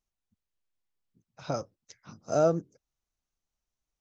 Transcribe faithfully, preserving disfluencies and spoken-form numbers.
हाँ। अम,